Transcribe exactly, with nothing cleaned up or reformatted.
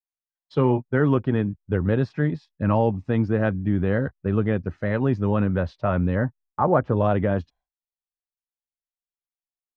So they're looking in their ministries and all the things they have to do there. They look at their families and they want to invest time there. I watch a lot of guys